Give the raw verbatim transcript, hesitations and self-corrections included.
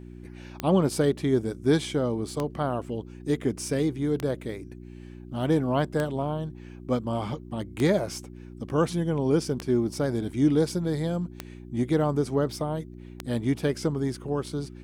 I want to say to you that this show was so powerful, it could save you a decade. Now, I didn't write that line, but my my guest, the person you're going to listen to, would say that if you listen to him, you get on this website and you take some of these courses,